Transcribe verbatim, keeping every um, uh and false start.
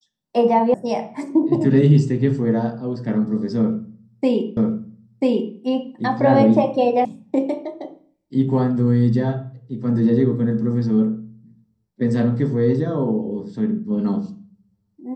Ella había, Y tú le dijiste que fuera a buscar a un profesor. sí, sí, y Y claro, aproveché y, que ella, y cuando ella, y cuando ella llegó con el profesor, ¿pensaron que fue ella o, o, soy- o no?